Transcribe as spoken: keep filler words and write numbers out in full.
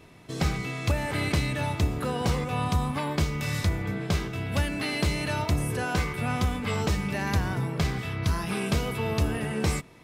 Where did it all go wrong? When did it all start crumbling down? I hear your voice.